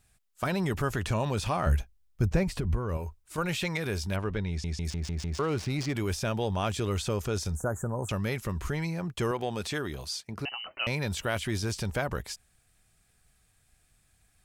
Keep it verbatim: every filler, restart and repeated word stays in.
Finding your perfect home was hard, but thanks to Burrow, furnishing it has never been easy. Burrow's easy-to-assemble modular sofas and sectionals are made from premium, durable materials, including stain and scratch-resistant fabrics.